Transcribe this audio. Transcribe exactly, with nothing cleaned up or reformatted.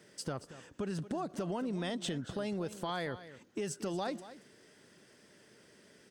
stuff. But his book, the one he mentioned, Playing with Fire, is delightful.